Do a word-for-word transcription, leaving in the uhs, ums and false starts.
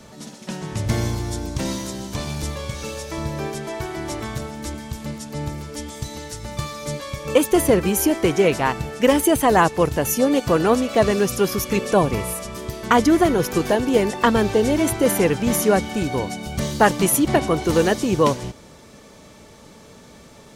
Este servicio te llega gracias a la aportación económica de nuestros suscriptores. Ayúdanos tú también a mantener este servicio activo. Participa con tu donativo